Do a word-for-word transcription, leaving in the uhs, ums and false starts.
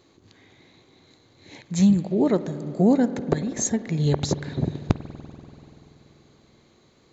День города, город Борисоглебск.